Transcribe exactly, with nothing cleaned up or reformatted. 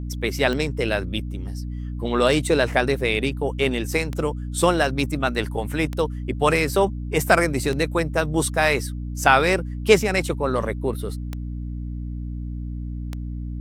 especialmente las víctimas. Como lo ha dicho el alcalde Federico, en el centro son las víctimas del conflicto y por eso esta rendición de cuentas busca eso, saber qué se han hecho con los recursos,